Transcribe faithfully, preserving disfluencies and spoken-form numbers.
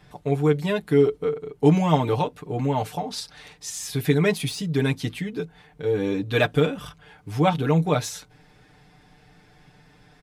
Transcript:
On voit bien que, euh, au moins en Europe, au moins en France, ce phénomène suscite de l'inquiétude, euh, de la peur, voire de l'angoisse.